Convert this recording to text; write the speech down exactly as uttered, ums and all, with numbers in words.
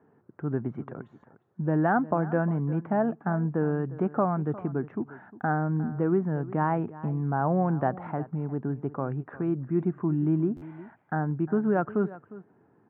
to the visitors. The lamps are done in metal and the decor on the table too. And there is a guy in Mahon that helped me with those decor. He created beautiful lily, and because we are close